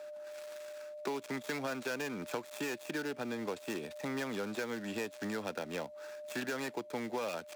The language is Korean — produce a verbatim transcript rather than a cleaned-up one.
또 중증 환자는 적시에 치료를 받는 것이 생명 연장을 위해 중요하다며 질병의 고통과